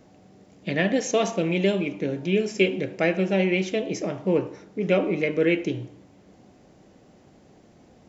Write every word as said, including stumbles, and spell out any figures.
Another source familiar with the deal said the privatisation is on hold, without elaborating.